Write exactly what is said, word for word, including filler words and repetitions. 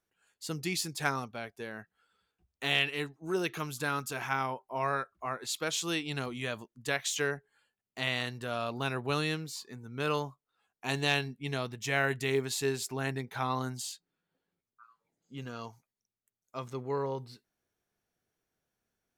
some decent talent back there. And it really comes down to how our, our especially, you know, you have Dexter and uh, Leonard Williams in the middle. And then, you know, the Jared Davises, Landon Collins, you know, of the world.